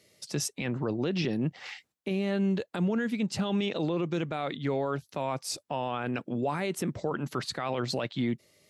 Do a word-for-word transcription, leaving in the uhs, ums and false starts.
justice and religion. And I'm wondering if you can tell me a little bit about your thoughts on why it's important for scholars like you